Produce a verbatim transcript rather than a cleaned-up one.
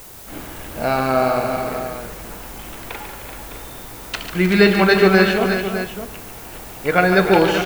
privilege মোডে চলে এসো, এখানে লেখো